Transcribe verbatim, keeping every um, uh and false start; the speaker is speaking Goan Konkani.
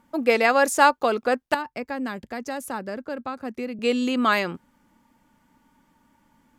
हांव गेल्या वर्सा कोलकत्ता एका नाटकाच्या सादर करपा खातीर गेल्ली मायम